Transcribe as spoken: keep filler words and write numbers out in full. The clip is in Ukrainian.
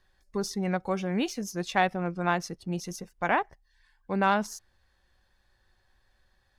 Підписані на кожен місяць, звичайно, на дванадцять місяців вперед. У нас